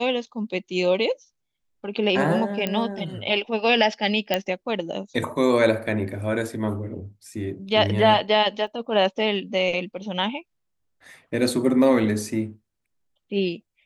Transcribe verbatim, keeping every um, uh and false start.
de los competidores, porque le dijo como que no, ten- Ah, el juego de las canicas, ¿te acuerdas? el juego de las canicas, ahora sí me acuerdo. Sí, ¿Ya, ya, tenía. ya, ya te acordaste del, del personaje? Era súper noble, sí. Sí.